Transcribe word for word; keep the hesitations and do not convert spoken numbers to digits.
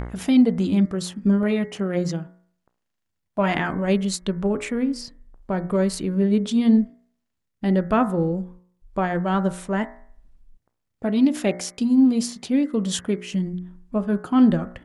offended the Empress Maria Theresa by outrageous debaucheries, by gross irreligion, and above all, by a rather flat, but in effect stingingly satirical description of her conduct